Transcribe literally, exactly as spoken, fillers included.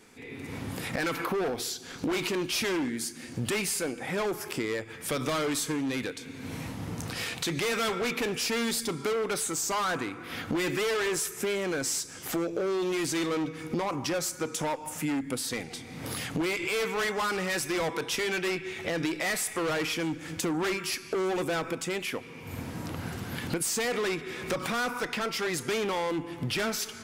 And of course, we can choose decent health care for those who need it. Together, we can choose to build a society where there is fairness for all New Zealand, not just the top few percent, where everyone has the opportunity and the aspiration to reach all of our potential. But sadly, the path the country's been on just